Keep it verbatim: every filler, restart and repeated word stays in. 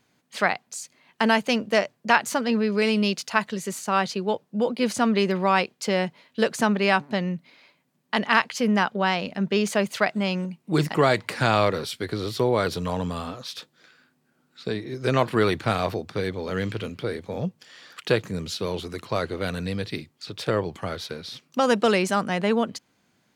threats. And I think that that's something we really need to tackle as a society. What what gives somebody the right to look somebody up and and act in that way and be so threatening? With great cowardice, because it's always anonymised. So they're not really powerful people, they're impotent people protecting themselves with the cloak of anonymity. It's a terrible process. Well, they're bullies, aren't they? They want